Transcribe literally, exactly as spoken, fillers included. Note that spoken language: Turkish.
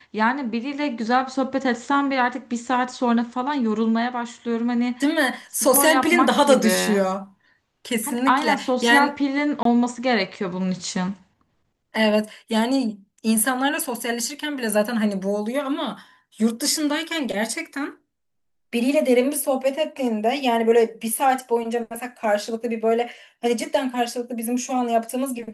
Yani biriyle güzel bir sohbet etsem bile artık bir saat sonra falan yorulmaya başlıyorum. Hani Değil mi? spor Sosyal pilin yapmak daha da gibi. düşüyor. Hani aynen Kesinlikle. sosyal Yani pilin olması gerekiyor bunun için. evet, yani insanlarla sosyalleşirken bile zaten hani bu oluyor ama yurt dışındayken gerçekten biriyle derin bir sohbet ettiğinde, yani böyle bir saat boyunca mesela karşılıklı bir böyle, hani cidden karşılıklı bizim şu an yaptığımız gibi